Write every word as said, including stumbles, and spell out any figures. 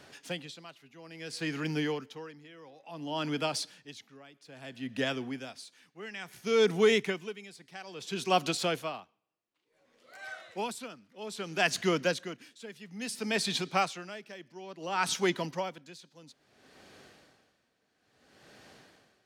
Thank you so much for joining us, either in the auditorium here or online with us. It's great to have you gather with us. We're in our third week of Living as a Catalyst. Who's loved us so far? Awesome, awesome. That's good, that's good. So if you've missed the message that Pastor Enrique brought last week on private disciplines,